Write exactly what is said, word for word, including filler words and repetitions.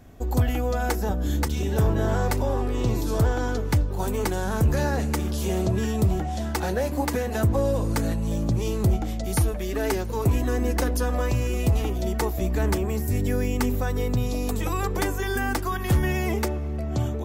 kuliwaza kila unapoumizwa. Kwani unahangaikia nini? Anayekupenda bora ni mimi. Isubira yako inanikata maini. Nilipofika mimi sijui nifanye nini. Jua penzi lako ni mimi.